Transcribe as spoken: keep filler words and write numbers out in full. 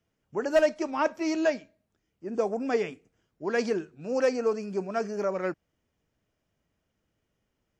விடுதலைக்கு மாற்று இல்லை. இந்த உண்மையை உலகில் மூலையில் ஒதுங்கி முனகுகிறவர்கள்